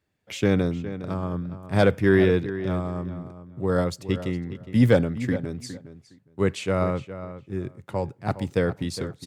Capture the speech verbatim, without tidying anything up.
and um, had a period um, where I was taking bee venom treatments, which uh, is called apitherapy, so